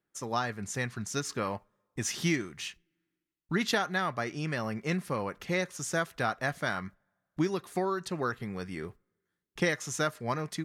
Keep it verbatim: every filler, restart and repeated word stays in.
Alive in San Francisco is huge. Reach out now by emailing info at k x s f dot f m. We look forward to working with you. K X S F one oh two